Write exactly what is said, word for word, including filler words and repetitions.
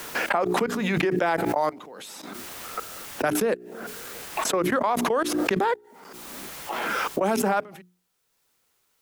how quickly you get back on course. That's it. So if you're off course, get back. What has to happen for you?